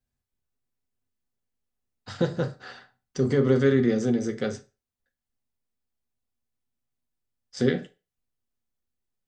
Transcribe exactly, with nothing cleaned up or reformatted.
¿Tú qué preferirías en ese caso? ¿Sí?